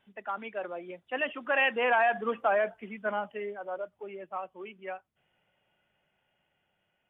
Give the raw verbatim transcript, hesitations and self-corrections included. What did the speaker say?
इंतकामी कार्रवाई है। चले शुक्र है देर आया दुरुस्त आया, किसी तरह से अदालत को ये एहसास हो ही गया